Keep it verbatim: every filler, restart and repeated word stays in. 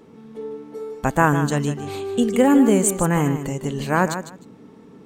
Patanjali, il grande esponente del Raja